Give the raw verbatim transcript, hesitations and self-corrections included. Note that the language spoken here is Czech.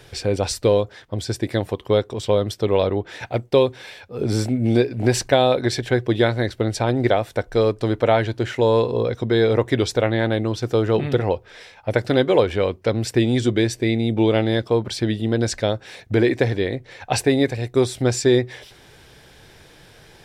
se za sto, mám se stykem fotku, jak oslovím sto dolarů. A to dneska, když se člověk podívá na exponenciální graf, tak to vypadá, že to šlo jakoby roky do strany a najednou se to že, hmm. utrhlo. A tak to nebylo, že jo. Tam stejný zuby, stejný bullruny, jako prostě vidíme dneska, byly i tehdy. A stejně tak, jako jsme si